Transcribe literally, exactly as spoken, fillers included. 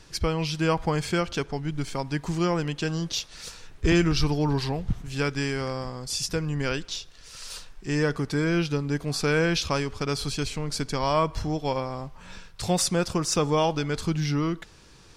expérience J D R point F R qui a pour but de faire découvrir les mécaniques et le jeu de rôle aux gens via des euh, systèmes numériques. Et à côté, je donne des conseils, je travaille auprès d'associations, et cetera pour euh, transmettre le savoir des maîtres du jeu.